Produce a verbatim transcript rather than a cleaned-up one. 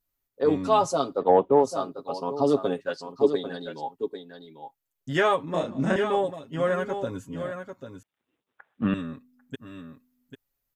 え、うん、お母さんとかお父さんとかその家族の人たちも特に何も特に何もいやまあ何も言われなかったんですね。言われなかったんです。うん。うん。